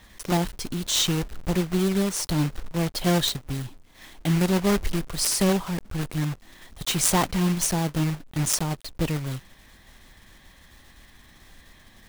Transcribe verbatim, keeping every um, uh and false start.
left to each shape but a wee little stump where a tail should be, and little Bo Peep was so heartbroken that she sat down beside them and sobbed bitterly.